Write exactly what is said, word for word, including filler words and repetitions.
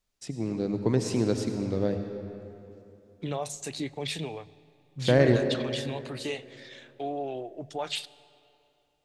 Segunda, no comecinho da segunda, vai. Nossa, que continua. De Sério? verdade, continua, porque o, o plot